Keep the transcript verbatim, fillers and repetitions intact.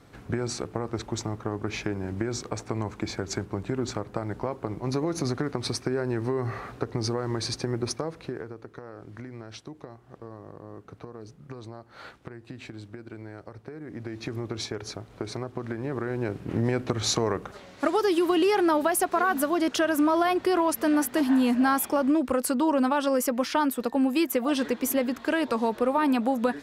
Без аппарата искусственного кровообращения, без остановки сердца имплантируется артальный клапан. Он заводится в закрытом состоянии в так называемой системе доставки. Это такая длинная штука, которая должна пройти через бедренную артерию и дойти внутрь сердца. То есть она по длине в районе метр сорок. Робота ювелірна. Увесь апарат заводять через маленький розтин на стегні. На складну процедуру наважилися, бо шанс у такому віці вижити після відкритого оперування був би